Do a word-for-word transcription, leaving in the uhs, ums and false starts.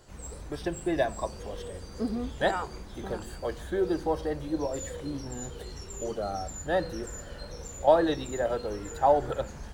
bestimmt Bilder im Kopf vorstellen. Mhm. Ne? Ja. Ihr könnt ja. euch Vögel vorstellen, die über euch fliegen oder ne, die Eule, die jeder hört, oder die Taube.